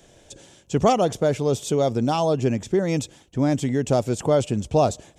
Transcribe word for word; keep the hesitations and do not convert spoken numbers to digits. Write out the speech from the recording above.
to product specialists who have the knowledge and experience to answer your toughest questions. Plus,